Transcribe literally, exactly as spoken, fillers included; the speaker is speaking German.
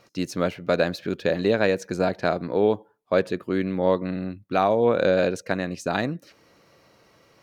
die zum Beispiel bei deinem spirituellen Lehrer jetzt gesagt haben, oh, heute grün, morgen blau, äh, das kann ja nicht sein.